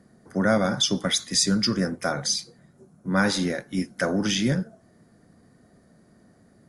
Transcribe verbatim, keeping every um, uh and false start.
Incorporava supersticions orientals, màgia i teúrgia.